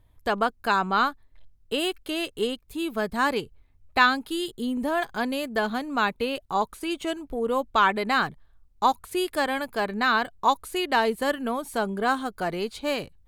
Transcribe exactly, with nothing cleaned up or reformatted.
તબક્કામાં, એક કે એકથી વધારે ટાંકી ઇંધણ અને દહન માટે ઓક્સિજન પૂરો પાડનાર ઓક્સિકરણ કરનાર ઓક્સિડાઇઝરનો સંગ્રહ કરે છે.